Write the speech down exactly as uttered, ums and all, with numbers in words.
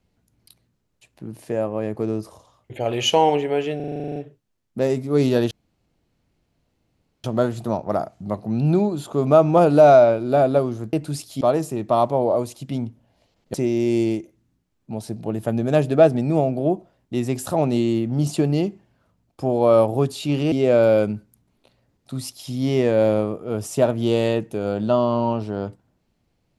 Tu peux faire, il y a quoi d'autre? Faire les chambres, j'imagine. Bah, oui, il y a les chambres, bah, justement, voilà. Donc, nous, ce que moi, moi, là, là, là où je veux tout ce qui parler, c'est par rapport au housekeeping. C'est bon, c'est pour les femmes de ménage de base, mais nous, en gros, les extras, on est missionnés pour euh, retirer euh, tout ce qui est euh, euh, serviettes, euh, linge.